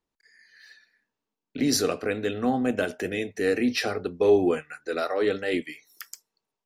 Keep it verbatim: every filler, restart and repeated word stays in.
L'isola prende il nome dal tenente Richard Bowen della Royal Navy.